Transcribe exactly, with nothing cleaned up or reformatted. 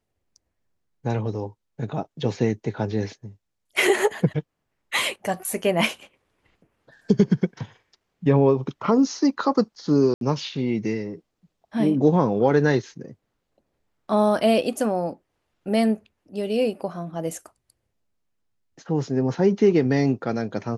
なるほど。なんか、女性って感じですね。がっつけない。いやもう僕、炭水化物なしで、はい。ご飯終われないですね。あー、えーいつも麺よりご飯派ですか？そうですね。もう最低限麺かなんか炭